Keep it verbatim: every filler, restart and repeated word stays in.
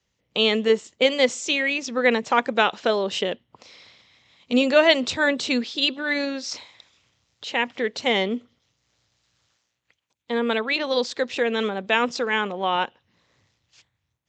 And this in this series, we're going to talk about fellowship. And you can go ahead and turn to Hebrews chapter ten. And I'm going to read a little scripture, and then I'm going to bounce around a lot.